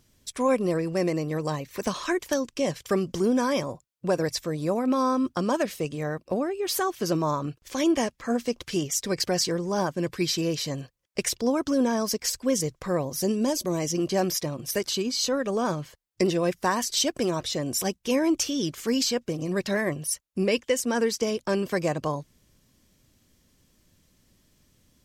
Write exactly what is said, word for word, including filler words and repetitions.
Extraordinary women in your life with a heartfelt gift from Blue Nile. Whether it's for your mom, a mother figure, or yourself as a mom, find that perfect piece to express your love and appreciation. Explore Blue Nile's exquisite pearls and mesmerizing gemstones that she's sure to love. Enjoy fast shipping options like guaranteed free shipping and returns. Make this Mother's Day unforgettable.